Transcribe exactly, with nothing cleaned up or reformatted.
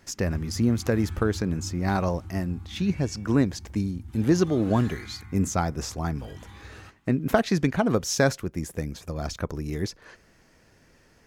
Sten, a museum studies person in Seattle, and she has glimpsed the invisible wonders inside the slime mold. And in fact, she's been kind of obsessed with these things for the last couple of years.